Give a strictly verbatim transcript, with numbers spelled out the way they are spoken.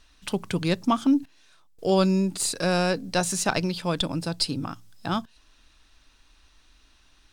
strukturiert machen. Und äh, das ist ja eigentlich heute unser Thema. Ja?